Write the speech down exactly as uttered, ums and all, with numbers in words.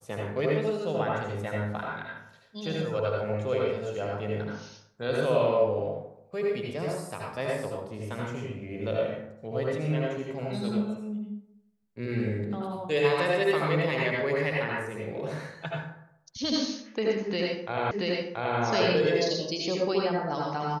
相，我也不是说完全相反啊，确实我的工作也是需要电脑，可是说我会比较少在手机上去娱乐，我会尽量去控制我自己。嗯，哦，对，他在这方面他应该不会太担心我。对对对啊对，所啊，以你的手对。机就不会那么唠叨。